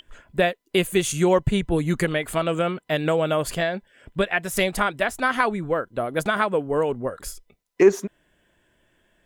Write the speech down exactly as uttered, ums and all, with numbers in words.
that if it's your people, you can make fun of them and no one else can. But at the same time, that's not how we work, dog. That's not how the world works. It's